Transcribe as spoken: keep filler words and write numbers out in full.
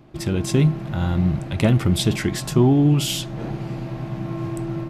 Utility, um, again from Citrix Tools.